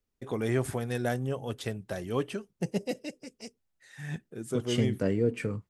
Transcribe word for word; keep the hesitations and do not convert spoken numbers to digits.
de colegio fue en el año ochenta y ocho. Ese fue mi, ochenta y ocho.